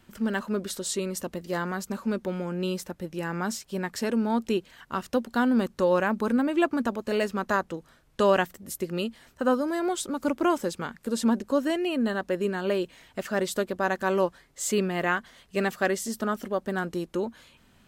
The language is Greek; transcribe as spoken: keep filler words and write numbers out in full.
να έχουμε εμπιστοσύνη στα παιδιά μας, να έχουμε υπομονή στα παιδιά μας και να ξέρουμε ότι αυτό που κάνουμε τώρα μπορεί να μην βλέπουμε τα αποτελέσματά του τώρα αυτή τη στιγμή, θα τα δούμε όμως μακροπρόθεσμα. Και το σημαντικό δεν είναι ένα παιδί να λέει ευχαριστώ και παρακαλώ σήμερα για να ευχαριστήσει τον άνθρωπο απέναντί του.